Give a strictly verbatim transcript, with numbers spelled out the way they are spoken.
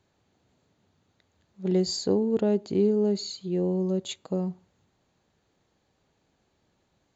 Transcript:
в лесу родилась елочка